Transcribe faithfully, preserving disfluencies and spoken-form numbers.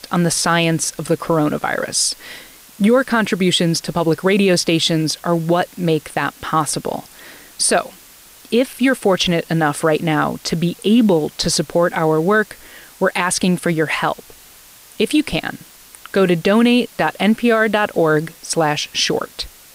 on the science of the coronavirus. Your contributions to public radio stations are what make that possible. So, if you're fortunate enough right now to be able to support our work, we're asking for your help. If you can, go to donate dot n p r dot org slash short.